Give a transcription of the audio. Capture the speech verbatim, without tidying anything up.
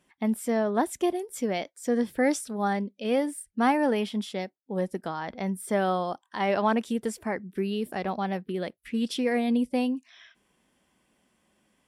And so let's get into it. So the first one is my relationship with God. And so I want to keep this part brief. I don't want to be like preachy or anything.